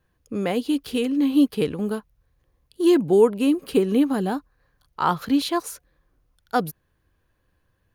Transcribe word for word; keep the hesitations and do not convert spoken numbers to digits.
میں یہ کھیل نہیں کھیلوں گا۔ یہ بورڈ گیم کھیلنے والا آخری شخص اب